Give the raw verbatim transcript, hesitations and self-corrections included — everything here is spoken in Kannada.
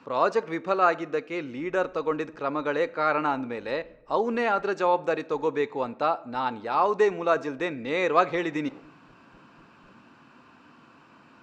ಪ್ರಾಜೆಕ್ಟ್ ವಿಫಲ ಆಗಿದ್ದಕ್ಕೆ ಲೀಡರ್ ತಗೊಂಡಿದ್ ಕ್ರಮಗಳೇ ಕಾರಣ ಅಂದ್ಮೇಲೆ ಅವನೇ ಅದ್ರ ಜವಾಬ್ದಾರಿ ತಗೋಬೇಕು ಅಂತ ನಾನ್ ಯಾವುದೇ ಮುಲಾಜಿಲ್ದೆ ನೇರವಾಗಿ ಹೇಳಿದೀನಿ.